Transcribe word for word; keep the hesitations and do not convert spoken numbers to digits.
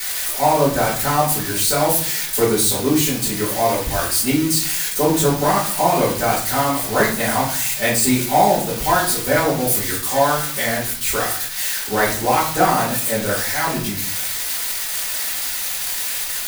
auto dot com for yourself for the solution to your auto parts needs. Go to rock auto dot com right now and see all of the parts available for your car and truck. Right Locked On and their How Did You